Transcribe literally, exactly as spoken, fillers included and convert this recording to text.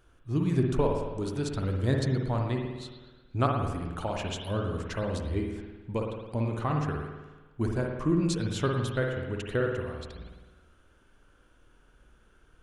Louis the Twelfth was this time advancing upon Naples, not with the incautious ardor of Charles the Eighth, but, on the contrary, with that prudence and circumspection which characterized him.